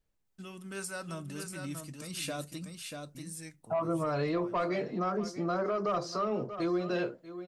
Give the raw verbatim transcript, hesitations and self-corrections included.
De novo do mesmo, não, Deus me livre, que tem chato, hein? Tem chato, hein? Misericórdia. Ave Maria, eu paguei na, na graduação, eu ainda